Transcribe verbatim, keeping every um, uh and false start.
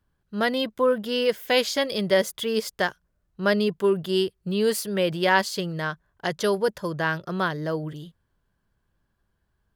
ꯃꯅꯤꯄꯨꯔꯒꯤ ꯐꯦꯁꯟ ꯏꯟꯗꯁꯇ꯭ꯔꯤꯁꯇ ꯃꯅꯤꯄꯨꯔꯒꯤ ꯅ꯭ꯌꯨꯁ ꯃꯦꯗꯤꯌꯥꯁꯤꯡꯅ ꯑꯆꯧꯕ ꯊꯧꯗꯥꯡ ꯑꯃ ꯂꯧꯔꯤ꯫